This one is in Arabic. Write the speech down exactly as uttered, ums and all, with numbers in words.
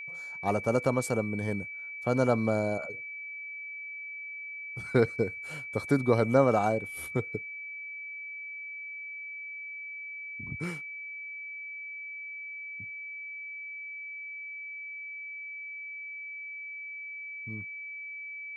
على ثلاثة مثلا من هنا. فانا لما تخطيط جهنم انا عارف.